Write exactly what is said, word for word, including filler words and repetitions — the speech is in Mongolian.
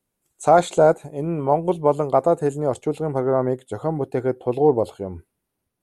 Цаашлаад энэ нь монгол болон гадаад хэлний орчуулгын программыг зохион бүтээхэд тулгуур болох юм.